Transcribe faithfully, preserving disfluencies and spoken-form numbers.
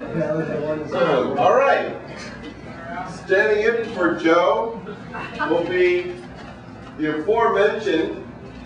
So, all right. Standing in for Joe will be the aforementioned